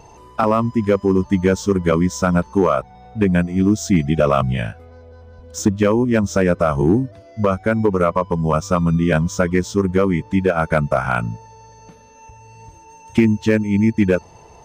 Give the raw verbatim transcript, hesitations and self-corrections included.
Alam tiga puluh tiga surgawi sangat kuat, dengan ilusi di dalamnya. Sejauh yang saya tahu, bahkan beberapa penguasa mendiang sage surgawi tidak akan tahan. Qin Chen ini tidak